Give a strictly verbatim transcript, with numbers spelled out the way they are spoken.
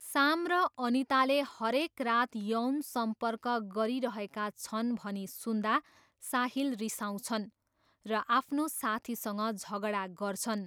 साम र अनिताले हरेक रात यौन सम्पर्क गरिरहेका छन् भनी सुन्दा साहिल रिसाउँछन् र आफ्नो साथीसँग झगडा गर्छन्।